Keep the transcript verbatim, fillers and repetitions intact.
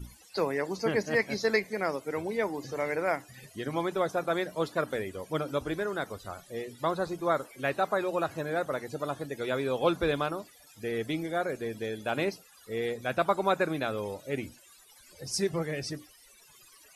Y a gusto que estoy aquí seleccionado, pero muy a gusto, la verdad. Y en un momento va a estar también Óscar Pereiro. Bueno, lo primero una cosa, eh, vamos a situar la etapa y luego la general para que sepa la gente que hoy ha habido golpe de mano de Vingegaard, del de, de danés. Eh, ¿La etapa cómo ha terminado, Eri? Sí, porque si